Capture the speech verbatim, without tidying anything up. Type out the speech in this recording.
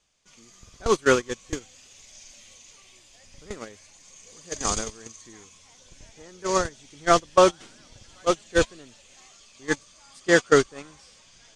That was really good too. But anyways, we're heading on over into Pandora. As you can hear all the bugs, bugs chirping and weird scarecrow things.